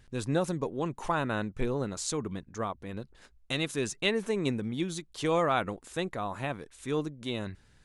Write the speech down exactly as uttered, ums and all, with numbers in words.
There's nothing but one quinine pill and a Sodamint drop in it, and if there's anything in the music cure, I don't think I'll have it filled again.